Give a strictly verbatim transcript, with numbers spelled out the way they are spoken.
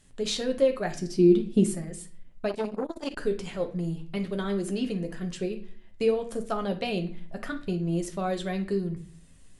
They showed their gratitude, he says, by doing all they could to help me, and when I was leaving the country, the old Thathana Bane accompanied me as far as Rangoon.